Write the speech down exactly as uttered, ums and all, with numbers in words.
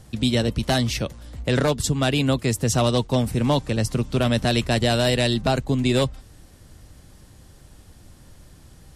Villa de Pitancho. El R O V submarino, que este sábado confirmó que la estructura metálica hallada era el barco hundido,